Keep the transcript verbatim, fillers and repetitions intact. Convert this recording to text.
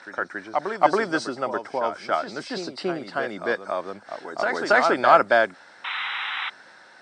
cartridges. I believe this, I believe is, this is number twelve shot, and there's just a teeny tiny bit of them. Uh, it's, uh, actually it's actually not a bad